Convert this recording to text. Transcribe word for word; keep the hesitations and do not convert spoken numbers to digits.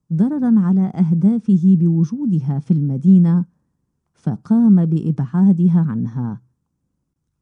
ضررا على أهدافه بوجودها في المدينة، فقام بإبعادها عنها.